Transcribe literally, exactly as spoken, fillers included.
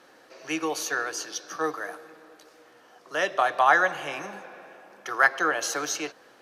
Legal Services Program, led by Byron Hing, Director and Associate